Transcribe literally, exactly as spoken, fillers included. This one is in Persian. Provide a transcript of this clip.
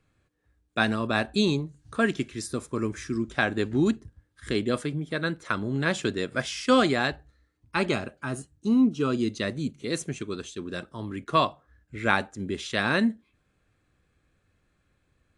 بنابراین کاری که کریستوف کلمب شروع کرده بود خیلی ها فکر میکردن تموم نشده و شاید اگر از این جای جدید که اسمشو گذاشته بودن آمریکا رد بشن